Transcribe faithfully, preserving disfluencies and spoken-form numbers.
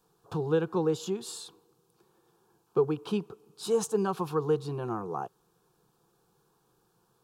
political issues, but we keep just enough of religion in our life.